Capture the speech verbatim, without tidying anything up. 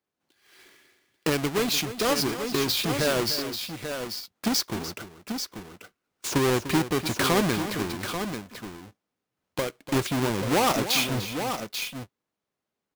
And the way she does it is she has she has Discord, Discord for people to comment through, comment through. But if you want to watch, watch.